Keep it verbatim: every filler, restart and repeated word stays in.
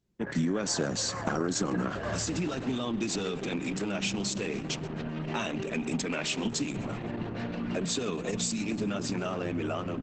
U S S Arizona. A city like Milan deserved an international stage and an international team. And so F C Internazionale Milano